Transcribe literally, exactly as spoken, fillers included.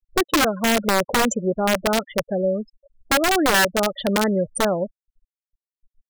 But you are hardly acquainted with our Berkshire fellows, or only our Berkshire man yourself.